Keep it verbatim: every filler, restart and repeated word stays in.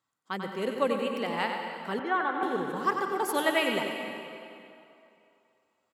அந்த தெருக்கோடி வீட்ல கல்யாணம்னு ஒரு வார்த்தை கூட சொல்லவே இல்ல.